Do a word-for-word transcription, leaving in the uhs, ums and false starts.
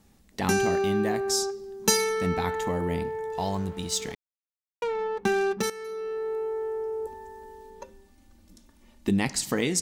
down to our index, then back to our ring, all on the B string. The next phrase